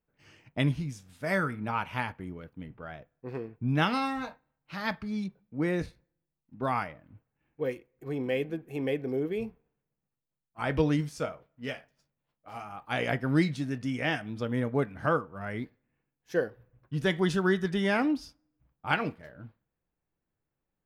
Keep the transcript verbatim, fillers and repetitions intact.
And he's very not happy with me, Brett. Mm-hmm. Not happy with Brian. Wait, he made the he made the movie? I believe so. Yes. Uh, I, I can read you the D Ms. I mean, it wouldn't hurt, right? Sure. You think we should read the D Ms? I don't care.